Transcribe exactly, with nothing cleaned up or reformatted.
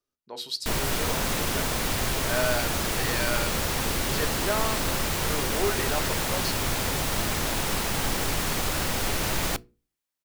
dans son style de jeu. Euh, mais euh, j'aime bien le rôle et l'importance